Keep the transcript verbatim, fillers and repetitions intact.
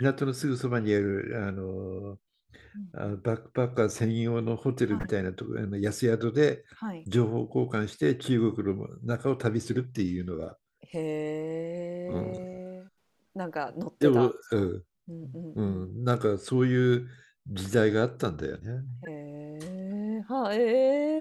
港のすぐそばにある、あの、うん、あバックパッカー専用のホテルみはい。たいなところ、あの安宿ではい。情報交換して中国の中を旅するっていうのが、へうん、え。なんか乗ってたんでも、ですか？うん、うんうんううん。ん、なんかそういう時代があったんだよね。へえ。は、ええ。